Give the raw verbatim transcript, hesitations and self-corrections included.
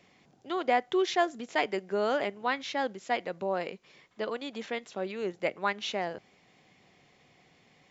No, there are two shells beside the girl and one shell beside the boy. The only difference for you is that one shell.